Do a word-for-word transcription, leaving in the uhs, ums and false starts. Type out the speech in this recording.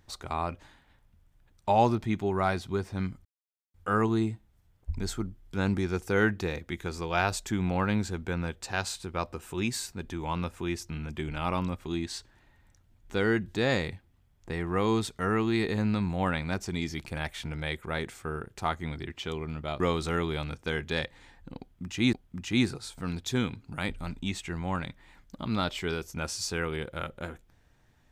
God. All the people rise with him early. This would then be the third day, because the last two mornings have been the test about the fleece, the dew on the fleece and the dew not on the fleece. Third day, they rose early in the morning. That's an easy connection to make, right, for talking with your children about rose early on the third day. Jesus from the tomb, right, on Easter morning. I'm not sure that's necessarily a, a